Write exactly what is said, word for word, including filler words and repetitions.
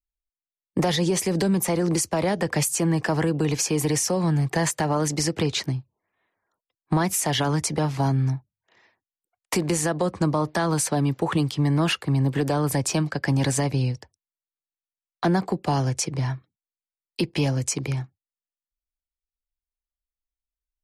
Даже если в доме царил беспорядок, а стенные ковры были все изрисованы, ты оставалась безупречной. Мать сажала тебя в ванну. Ты беззаботно болтала своими пухленькими ножками, наблюдала за тем, как они розовеют. Она купала тебя и пела тебе.